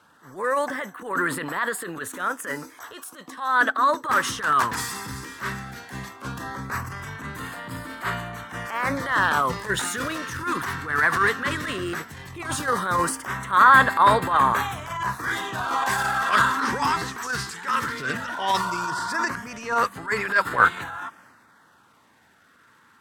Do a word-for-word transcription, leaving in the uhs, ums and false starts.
World headquarters in Madison, Wisconsin, it's the Todd Alba Show. And now, pursuing truth wherever it may lead, here's your host, Todd Alba. Across Wisconsin on the Civic Media Radio Network.